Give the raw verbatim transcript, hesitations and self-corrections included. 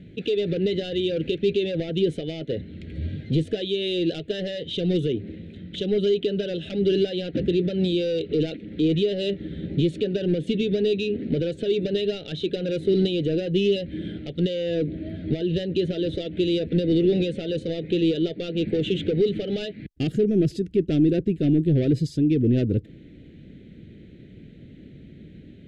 के में बनने जा रही है और के पी के में वादी सवात है, जिसका ये इलाका है शमोज़ई। शमोज़ई के अंदर अल्हम्दुलिल्लाह यहाँ तकरीबन ये एरिया है जिसके अंदर मस्जिद भी बनेगी, मदरसा भी बनेगा। आशिकान रसूल ने ये जगह दी है अपने वालिदैन के साले सवाब के लिए, अपने बुजुर्गों के साले सवाब के लिए। अल्लाह पाक की कोशिश कबूल फरमाए। आखिर में मस्जिद के तामीराती कामों के हवाले से संगे बुनियाद रख